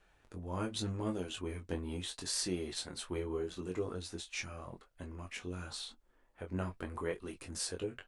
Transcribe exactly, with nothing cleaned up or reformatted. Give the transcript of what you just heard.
The wives and mothers we have been used to see since we were as little as this child, and much less, have not been greatly considered.